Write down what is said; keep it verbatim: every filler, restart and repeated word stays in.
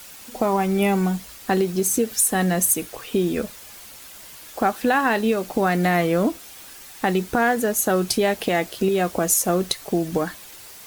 kwa wanyama, alijisifu sana siku hiyo. Kwa furaha aliyokuwa nayo, alipaza sauti yake akilia kwa sauti kubwa.